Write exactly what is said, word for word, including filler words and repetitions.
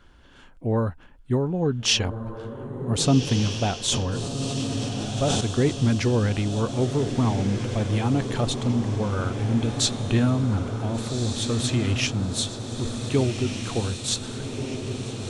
or your lordship, or something of that sort. But the great majority were overwhelmed by the unaccustomed word and its dim and awful associations with gilded courts